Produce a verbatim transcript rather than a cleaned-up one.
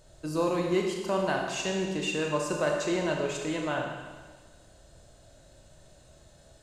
هزار و یک تا نقشه میکشه واسه بچه نداشته من.